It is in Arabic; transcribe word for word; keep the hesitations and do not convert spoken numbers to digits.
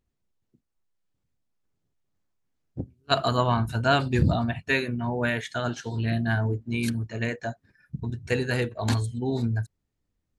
لا طبعا، فده بيبقى محتاج ان هو يشتغل شغلانة واتنين وتلاتة، وبالتالي ده هيبقى مظلوم.